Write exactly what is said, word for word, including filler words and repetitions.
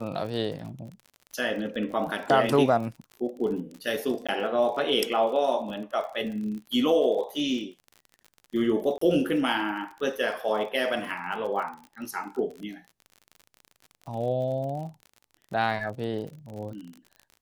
เหรอพี่ใช่มันเป็นความขัดแย้งที่คู่คุณใช่สู้กันแล้วก็พระเอกเราก็เหมือนกับเป็นฮีโร่ที่อยู่ๆก็พุ่งขึ้นมาเพื่อจะคอยแก้ปัญหาระหว่างทั้งสามกลุ่มนี่แหละโอ้ได้ครับพี่โอ้